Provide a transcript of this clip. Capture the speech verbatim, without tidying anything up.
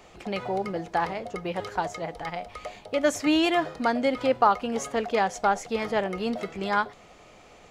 देखने को मिलता है जो बेहद खास रहता है। ये तस्वीर मंदिर के पार्किंग स्थल के आसपास की है, जहाँ रंगीन तितलियाँ